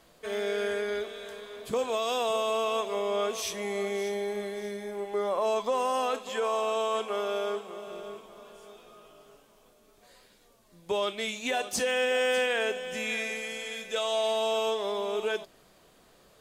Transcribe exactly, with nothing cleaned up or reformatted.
تو باشیم آقا جانم با نیت دیدار